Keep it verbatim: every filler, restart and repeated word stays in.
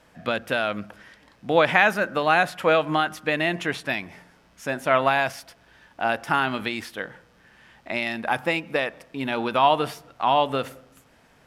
But um, boy, hasn't the last twelve months been interesting since our last uh, time of Easter? And I think that, you know, with all the all the